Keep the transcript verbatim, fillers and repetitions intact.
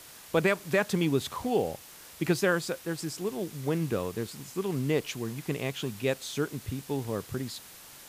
But that that to me was cool because there's a, there's this little window, there's this little niche where you can actually get certain people who are pretty